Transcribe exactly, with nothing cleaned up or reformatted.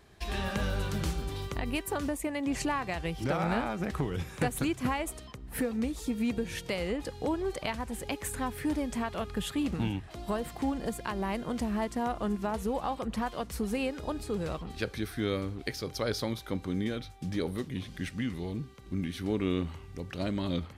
Da geht so ein bisschen in die Schlagerrichtung, ja, ne? Sehr cool. Das Lied heißt Für mich wie bestellt und er hat es extra für den Tatort geschrieben. Hm. Rolf Kuhn ist Alleinunterhalter und war so auch im Tatort zu sehen und zu hören. Ich habe hierfür extra zwei Songs komponiert, die auch wirklich gespielt wurden. Und ich wurde, glaube ich, dreimal